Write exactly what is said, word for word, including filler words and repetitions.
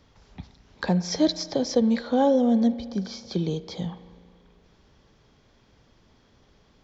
концерт стаса михайлова на пятидесятилетие